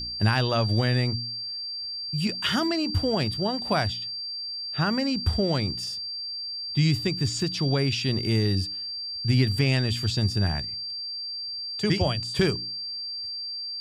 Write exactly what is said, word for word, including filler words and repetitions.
and I love winning. You, how many points, one question, how many points do you think the situation is the advantage for Cincinnati? Two the, points. Two.